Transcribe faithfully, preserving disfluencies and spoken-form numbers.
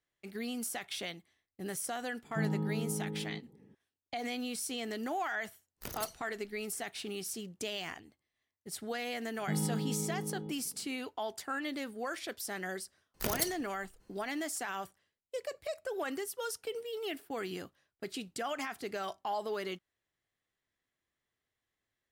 the green section, in the southern part of the green section. And then you see in the north uh, part of the green section, you see Dan. It's way in the north. So he sets up these two alternative worship centers, one in the north, one in the south. You could pick the one that's most convenient for you, but you don't have to go all the way to